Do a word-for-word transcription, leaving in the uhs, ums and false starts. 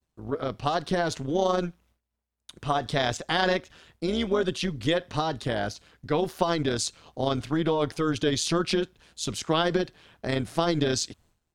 uh, Podcast One, Podcast Addict, anywhere that you get podcasts, go find us on Three Dog Thursday. Search it, subscribe it, and find us.